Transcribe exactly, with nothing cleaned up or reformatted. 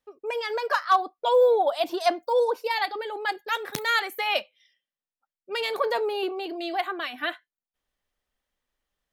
ไม่งั้นมันก็เอาตู้ เอ ที เอ็ม ตู้เหี้ยอะไรก็ไม่รู้มันตั้งข้างหน้าเลยสิไม่งั้นคุณจะมีมีมีไว้ทำไมฮะ